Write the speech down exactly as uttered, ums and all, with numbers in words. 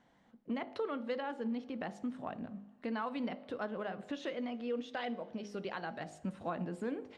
Neptun und Widder sind nicht die besten Freunde. Genau wie Neptun oder Fische-Energie und Steinbock nicht so die allerbesten Freunde sind.